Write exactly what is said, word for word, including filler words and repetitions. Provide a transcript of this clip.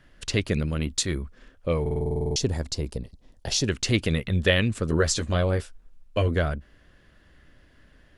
taken the money too. Oh, I should have taken it. I should have taken it, and then, for the rest of my life, oh God.